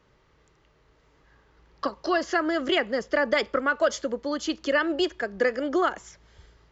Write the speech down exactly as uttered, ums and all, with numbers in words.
какое самое вредное страдать промокод чтобы получить керамбит как dragon глаз